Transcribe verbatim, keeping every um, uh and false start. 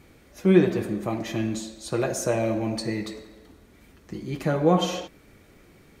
through the different functions. So let's say I wanted the eco wash.